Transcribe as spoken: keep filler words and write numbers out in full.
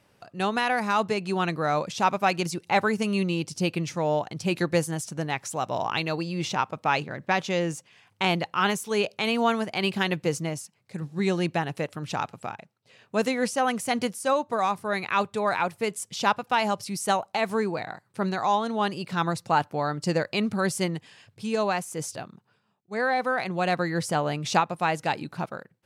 No matter how big you want to grow, Shopify gives you everything you need to take control and take your business to the next level. I know we use Shopify here at Betches, and honestly, anyone with any kind of business could really benefit from Shopify. Whether you're selling scented soap or offering outdoor outfits, Shopify helps you sell everywhere, from their all-in-one e-commerce platform to their in-person P O S system. Wherever and whatever you're selling, Shopify's got you covered.